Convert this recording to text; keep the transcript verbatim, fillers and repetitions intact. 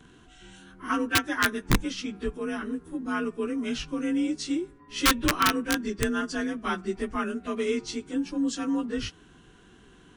আলুটাকে আগে থেকে সিদ্ধ করে আমি খুব ভালো করে মেশ করে নিয়েছি। সিদ্ধ আলুটা দিতে না চাইলে বাদ দিতে পারেন, তবে এই চিকেন সমুচার মধ্যে